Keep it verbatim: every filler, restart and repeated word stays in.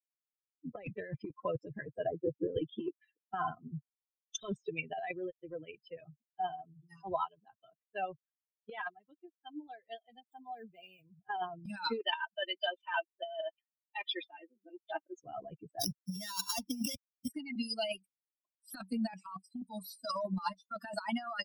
like there are a few quotes of hers that I just really keep um, close to me that I really relate to um, yeah. a lot of that book. So yeah, my book is similar in a similar vein um, yeah. to that, but it does have the exercises and stuff as well, like you said. Yeah, I think it's going to be like something that helps people so much, because I know like